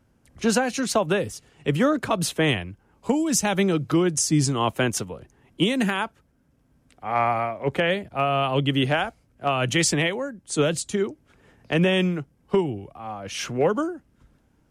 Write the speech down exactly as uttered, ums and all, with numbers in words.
Just ask yourself this. If you're a Cubs fan, who is having a good season offensively? Ian Happ. Uh, okay, uh, I'll give you Happ. Uh, Jason Hayward, so that's two. And then who? Uh, Schwarber?